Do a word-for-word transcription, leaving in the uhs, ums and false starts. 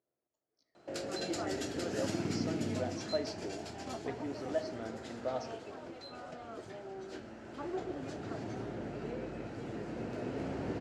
He made himself the Sony Rats baseball, but he was a letterman in basketball.